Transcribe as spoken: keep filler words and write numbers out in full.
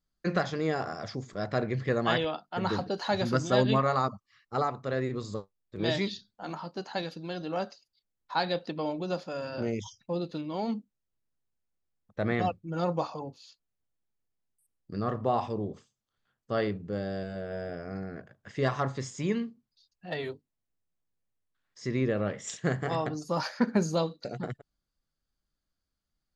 أنت عشان إيه أشوف أترجم كده معاك أيوه، أنا الدنيا، حطيت حاجة عشان في بس أول دماغي. مرّة ألعب ألعب الطريقة دي بالضبط، ماشي؟ ماشي، أنا حطيت حاجة في دماغي دلوقتي، حاجة بتبقى موجودة في ماشي، أوضة النوم، من أر تمام، من أربع حروف. من أربع حروف. طيب آآ فيها حرف السين؟ أيوه. سرير يا ريس. آه بالضبط بالضبط.